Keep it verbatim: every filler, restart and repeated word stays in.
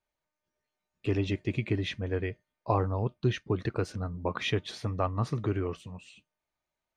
Gelecekteki gelişmeleri Arnavut dış politikasının bakış açısından nasıl görüyorsunuz?